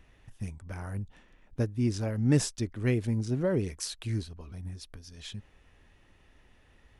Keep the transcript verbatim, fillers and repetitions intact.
I think, Baron, that these are mystic ravings, very excusable in his position.